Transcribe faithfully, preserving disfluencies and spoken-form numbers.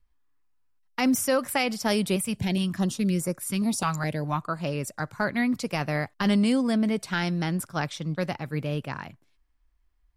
I'm so excited to tell you JCPenney and country music singer-songwriter Walker Hayes are partnering together on a new limited-time men's collection for the everyday guy.